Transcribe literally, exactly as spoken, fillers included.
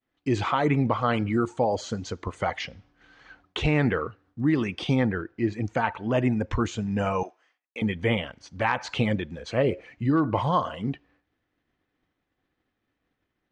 is hiding behind your false sense of perfection. Candor, really candor, is in fact letting the person know in advance. That's candidness. Hey, you're behind.